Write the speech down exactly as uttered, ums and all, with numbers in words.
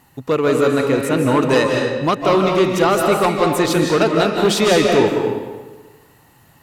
ಸೂಪರ್ವೈಸರ್ನ ಕೆಲಸ ನೋಡ್ದೆ ಮತ್ತು ಅವನಿಗೆ ಜಾಸ್ತಿ ಕಾಂಪನ್ಸೇಷನ್ ಕೊಡಕ್ ನಂಗೆ ಖುಷಿ ಆಯ್ತು.